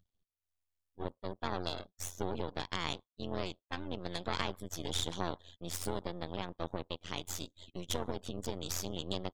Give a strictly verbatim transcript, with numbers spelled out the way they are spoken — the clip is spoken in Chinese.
我得到了所有的爱，因为当你们能够爱自己的时候，你所有的能量都会被开启，宇宙会听见你心里面那